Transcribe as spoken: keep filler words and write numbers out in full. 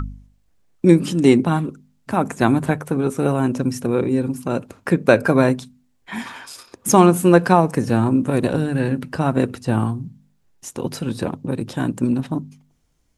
Mümkün değil. Ben kalkacağım yatakta biraz oyalanacağım işte böyle yarım saat, kırk dakika belki. Sonrasında kalkacağım böyle ağır ağır bir kahve yapacağım. İşte oturacağım böyle kendimle falan.